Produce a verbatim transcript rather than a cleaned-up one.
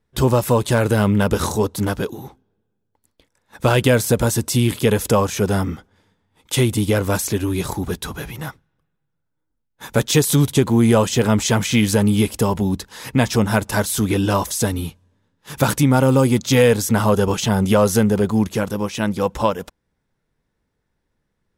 تو وفا کردم نه به خود نه به او. و اگر سپس تیغ گرفتار شدم، کی دیگر وصل روی خوب تو ببینم؟ و چه سود که گویی عاشقم شمشیر زنی یکتا بود، نه چون هر ترسوی لاف زنی. وقتی مرا لای جرز نهاده باشند، یا زنده به گور کرده باشند یا پاره.